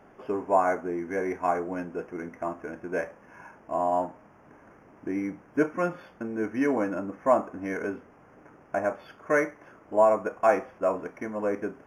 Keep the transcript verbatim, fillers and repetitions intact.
survive the very high winds that we're encountering today. Um, the difference in the viewing on the front in here is I have scraped a lot of the ice that was accumulated